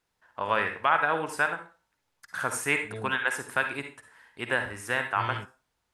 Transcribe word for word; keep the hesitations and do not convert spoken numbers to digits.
اغير بعد اول سنه. خسيت، كل امم. الناس اتفاجئت، ايه ده ازاي انت عملت